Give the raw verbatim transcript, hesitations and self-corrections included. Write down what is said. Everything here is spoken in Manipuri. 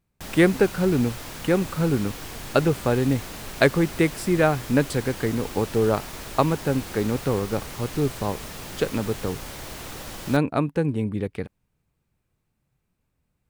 ꯀꯩꯝꯇ ꯈꯜꯂꯨꯅꯨ ꯀꯩꯝ ꯈꯜꯂꯨꯅꯨ ꯑꯗꯣ ꯐꯔꯦꯅꯦ ꯑꯩꯈꯣꯏ ꯇꯦꯛꯁꯤꯔꯥ ꯅꯠꯇ꯭ꯔꯒ ꯀꯩꯅꯣ ꯑꯣꯇꯣꯔꯥ ꯑꯃꯇꯪ ꯀꯩꯅꯣ ꯇꯧꯔꯒ ꯍꯣꯇꯦꯜ ꯐꯥꯎ ꯆꯠꯅꯕ ꯇꯧ ꯅꯪ ꯑꯝꯇꯪ ꯌꯦꯡꯕꯤꯔꯛꯀꯦꯔꯥ꯫